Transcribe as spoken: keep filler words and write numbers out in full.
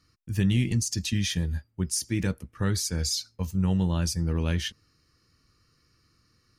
The new institution would speed up the process of normalizing the relation.